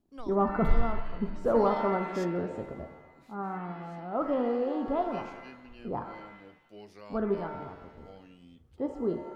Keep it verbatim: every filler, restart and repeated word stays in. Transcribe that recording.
No. You're welcome. You're welcome. You're so welcome. I'm sure you were sick of it. Uh, okay, Taylor. Yeah. What are we talking about this week?